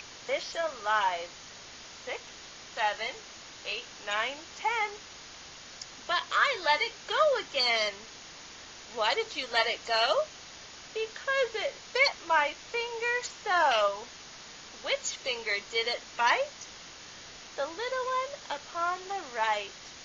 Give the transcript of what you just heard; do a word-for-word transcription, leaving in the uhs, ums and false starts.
Official Live. Six, seven, eight, nine, ten. But I let it go again. Why did you let it go? Because it bit my finger so. Which finger did it bite? The little one upon the right.